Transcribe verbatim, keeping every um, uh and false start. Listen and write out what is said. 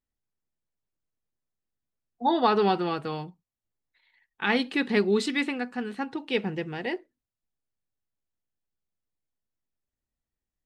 어, 맞아, 맞아, 맞아. 아이큐 백오십이 생각하는 산토끼의 반대말은?